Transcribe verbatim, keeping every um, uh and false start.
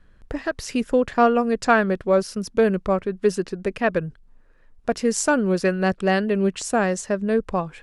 Perhaps he thought how long a time it was since Bonaparte had visited the cabin. But his son was in that land in which sighs have no part.